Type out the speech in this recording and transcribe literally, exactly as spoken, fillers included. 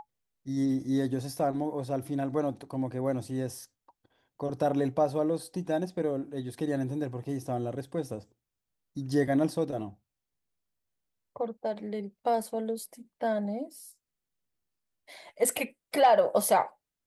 Y, y ellos estaban, mo- o sea, al final, bueno, t- como que bueno, sí es cortarle el paso a los titanes, pero ellos querían entender por qué ahí estaban las respuestas. Y llegan al sótano. Cortarle el paso a los titanes. Es que, claro, o sea.